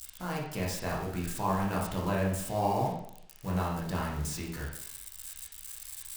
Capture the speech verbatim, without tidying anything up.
I guess that will be far enough to let him fall, went on the Diamond Seeker.